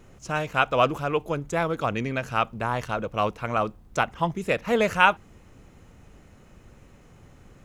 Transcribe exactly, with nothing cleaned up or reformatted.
ใช่ครับแต่ว่าลูกค้ารบกวนแจ้งไว้ก่อนนิดนึงนะครับได้ครับเดี๋ยวเราทางเราจัดห้องพิเศษให้เลยครับ